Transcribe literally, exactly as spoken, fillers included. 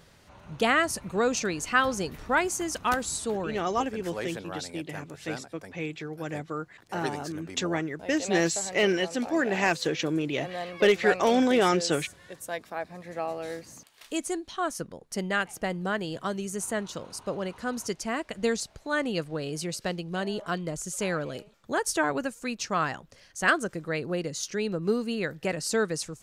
Gas, groceries, housing, prices are soaring. You know, a lot of people think you just need to have a Facebook page or whatever um, to run your business, and it's important to have social media. But if you're only on social, it's like five hundred dollars. It's impossible to not spend money on these essentials, but when it comes to tech, there's plenty of ways you're spending money unnecessarily. Let's start with a free trial. Sounds like a great way to stream a movie or get a service for